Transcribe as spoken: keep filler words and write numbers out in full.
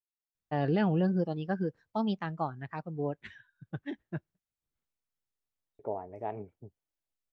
แต่เรื่องของเรื่องคือตอนนี้ก็คือต้องมีตังค์ก่อนนะคะคุณโบ๊ท ก่อนแล้วกัน